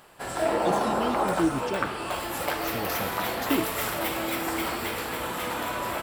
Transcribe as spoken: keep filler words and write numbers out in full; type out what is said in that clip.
If you make him do the job, he'll say that too.